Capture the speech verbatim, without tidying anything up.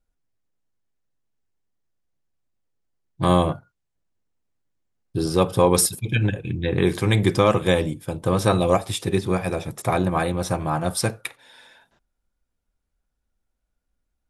اه بالظبط. هو بس الفكره ان ان الالكترونيك جيتار غالي، فانت مثلا لو رحت اشتريت واحد عشان تتعلم عليه مثلا مع نفسك.